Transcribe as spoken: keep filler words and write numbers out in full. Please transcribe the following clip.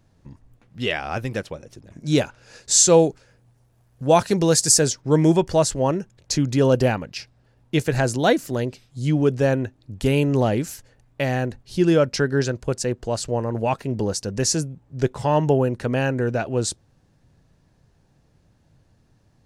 Yeah, I think that's why that's in there. Yeah. So Walking Ballista says remove a plus one to deal a damage. If it has lifelink, you would then gain life, and Heliod triggers and puts a plus one on Walking Ballista. This is the combo in Commander that was